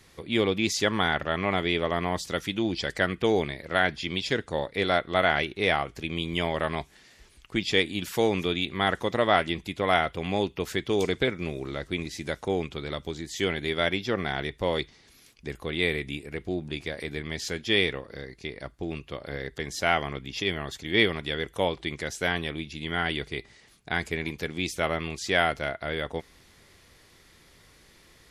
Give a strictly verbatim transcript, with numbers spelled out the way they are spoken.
Io lo dissi a Marra, non aveva la nostra fiducia, Cantone, Raggi mi cercò e la, la RAI e altri mi ignorano. Qui c'è il fondo di Marco Travaglio intitolato Molto fetore per nulla, quindi si dà conto della posizione dei vari giornali e poi del Corriere di Repubblica e del Messaggero eh, che appunto eh, pensavano, dicevano, scrivevano di aver colto in castagna Luigi Di Maio, che anche nell'intervista all'Annunziata aveva